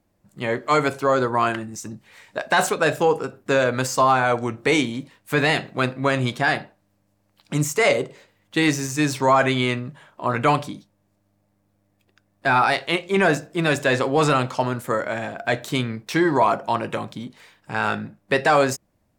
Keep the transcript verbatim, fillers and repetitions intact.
you know, overthrow the Romans. And that, that's what they thought that the Messiah would be for them when, when he came. Instead, Jesus is riding in on a donkey. Uh, in those in those days, it wasn't uncommon for a, a king to ride on a donkey, um, but that was